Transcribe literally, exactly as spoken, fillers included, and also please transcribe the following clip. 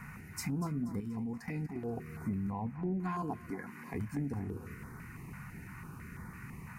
請問你有冇聽過元朗烏鴉立羊喺邊度？